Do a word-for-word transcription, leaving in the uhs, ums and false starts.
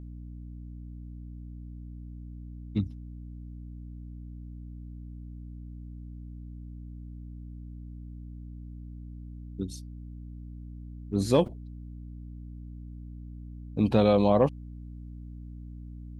إمم. بالض بالضبط. أنت لا ما أعرفش